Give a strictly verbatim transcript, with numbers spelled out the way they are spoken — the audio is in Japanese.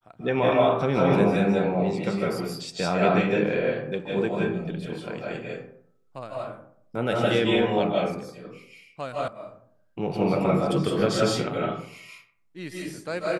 で、まあ、髪も全然短くしてあげてて、で、おでこ塗ってる状態で。はい。なんならヒゲもあるんですけど。はいはい。もうそんな感じで、ちょっとブラッシュアップな。いいっすね。だいぶ